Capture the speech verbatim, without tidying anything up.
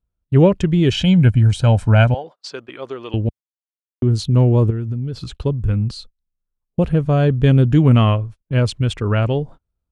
"You ought to be ashamed of yourself, Rattle," said the other little woman, who is no other than Missus Clubpins. "What have I been a-doing of?" asked Mister Rattle.